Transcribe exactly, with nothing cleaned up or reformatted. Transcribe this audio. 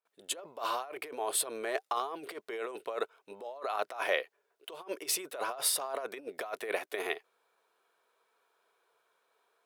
جب بہار کے موسم میں آم کے پیڑوں پر بور آتا ہے تو ہم اسی طرح سارا دن گاتے رہتے ہیں۔